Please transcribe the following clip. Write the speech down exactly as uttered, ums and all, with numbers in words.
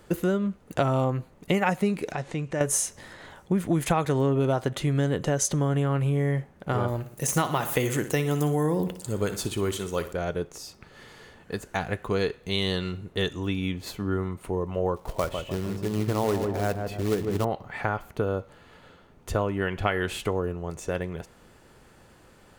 with them. Um, and I think I think that's we've we've talked a little bit about the two minute testimony on here. Um, yeah. It's not my favorite thing in the world. No, but in situations like that, it's it's adequate and it leaves room for more questions, and you can always add to it. You don't have to tell your entire story in one setting.